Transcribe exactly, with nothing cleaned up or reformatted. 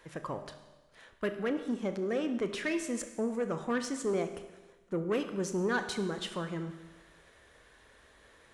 difficult. But when he had laid the traces over the horse's neck, the weight was not too much for him.